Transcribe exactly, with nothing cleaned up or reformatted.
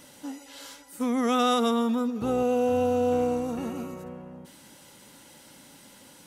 from above.